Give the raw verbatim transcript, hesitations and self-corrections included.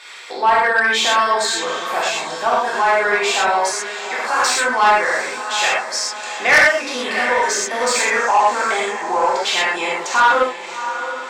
library shelves, your professional development library shelves, your classroom library shelves. Meredith McKean Kendall is an illustrator, author, and world champion taco